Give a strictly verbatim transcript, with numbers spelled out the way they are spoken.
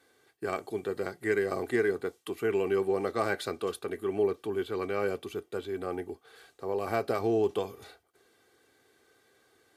Ja kun tätä kirjaa on kirjoitettu silloin jo vuonna kahdeksantoista, niin kyllä mulle tuli sellainen ajatus, että siinä on niin kuin tavallaan hätähuuto